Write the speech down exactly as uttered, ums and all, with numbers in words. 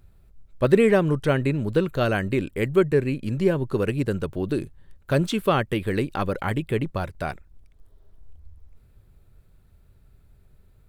பதினேழாம் நூற்றாண்டின் முதல் காலாண்டில் எட்வர்ட் டெர்ரி இந்தியாவுக்கு வருகை தந்தபோது கஞ்சிஃபா அட்டைகளை அவர் அடிக்கடி பார்த்தார்.